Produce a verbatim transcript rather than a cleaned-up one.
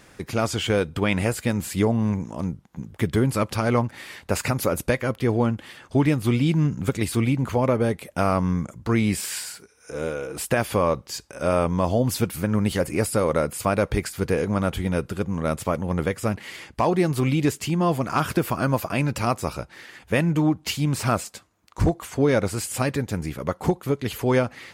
klassische Dwayne Haskins, Jungen und Gedönsabteilung. Das kannst du als Backup dir holen. Hol dir einen soliden, wirklich soliden Quarterback. Ähm, Breeze, äh, Stafford, äh, Mahomes wird, wenn du nicht als erster oder als zweiter pickst, wird er irgendwann natürlich in der dritten oder zweiten Runde weg sein. Bau dir ein solides Team auf und achte vor allem auf eine Tatsache. Wenn du Teams hast, guck vorher, das ist zeitintensiv, aber guck wirklich vorher,